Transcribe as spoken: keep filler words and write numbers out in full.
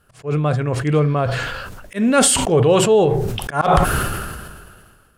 φως μας είναι ο φίλος μας. Ένα σκοτώσω κάποιον.